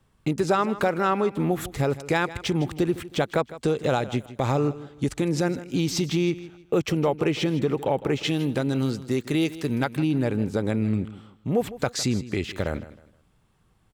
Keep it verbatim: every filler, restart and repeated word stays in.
انتظام کرنہٕ آمٕتۍ مُفت ہیلتھ کیمپ چھِ مختلف چیک اپ تہٕ علاجٕک پہل یِتھ کٔنۍ زن ای سی جی، أچھ ہُنٛد آپریشن، دلُک آپریشن، دندن ہٕنٛز دیکھ ریکھ تہٕ نقلی نرٮ۪ن زنگن ہُنٛد مُفت تقسیٖم پیش کران۔